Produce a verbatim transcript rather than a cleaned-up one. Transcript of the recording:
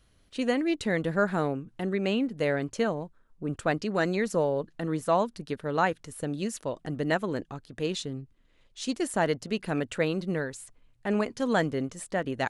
She then returned to her home and remained there until, when twenty-one years old and resolved to give her life to some useful and benevolent occupation, she decided to become a trained nurse and went to London to study that